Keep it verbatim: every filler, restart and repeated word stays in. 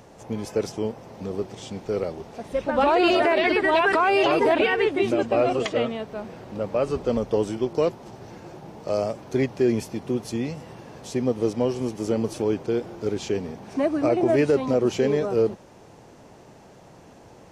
в Министерство на вътрешните работи. Кой лидер? Кой лидер? На базата, на базата на този доклад а, трите институции ще имат възможност да вземат своите решения. Ако видят нарушения...